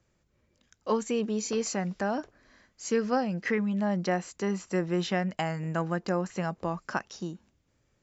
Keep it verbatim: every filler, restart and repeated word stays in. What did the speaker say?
O C B C Centre, Civil and Criminal Justice Division and Novotel Singapore Clarke Quay